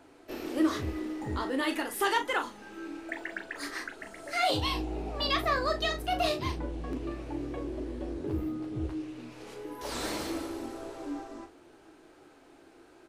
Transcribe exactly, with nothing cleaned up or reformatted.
エマ、危ないから下がってろ。はい、皆さんお気をつけて。